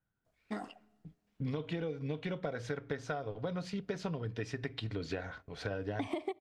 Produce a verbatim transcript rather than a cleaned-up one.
No quiero, no quiero parecer pesado. Bueno, sí, peso noventa y siete kilos ya. O sea, ya.